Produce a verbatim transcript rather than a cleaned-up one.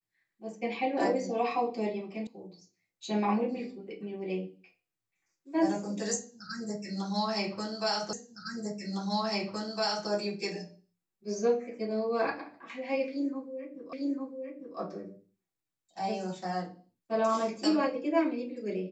بس كان حلو أوي أيوه. صراحة وطري ما كانش خالص، عشان معمول من الف من الوراك، أنا بس. كنت لسه عندك إن هو هيكون بقى ط عندك إن هو هيكون بقى طري وكده. بالضبط كده، هو أحلى حاجة فيه إن هو يبقى إن هو يبقى طري. أيوه بس. فعلًا. فلو عملتيه طب بعد كده اعمليه بالوراك.